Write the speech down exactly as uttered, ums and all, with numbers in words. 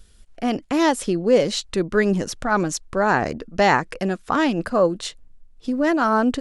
And as he wished to bring his promised bride back in a fine coach, he went on to